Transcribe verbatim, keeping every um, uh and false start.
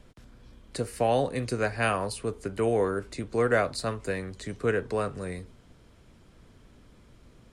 To fall into the house with the door, to blurt out something, to put it bluntly.